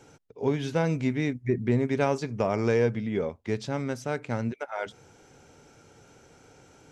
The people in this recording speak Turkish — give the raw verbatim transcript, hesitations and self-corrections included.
O yüzden gibi be- beni birazcık darlayabiliyor. Geçen mesela kendimi